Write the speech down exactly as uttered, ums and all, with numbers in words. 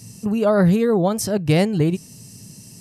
We are here once again, ladies